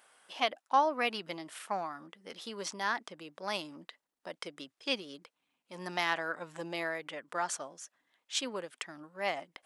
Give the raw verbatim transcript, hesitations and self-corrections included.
had already been informed that he was not to be blamed, but to be pitied, in the matter of the marriage at Brussels, she would have turned red.